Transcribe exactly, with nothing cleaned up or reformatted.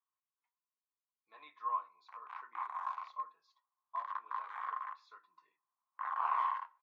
Many drawings are attributed to this artist, often without perfect certainty.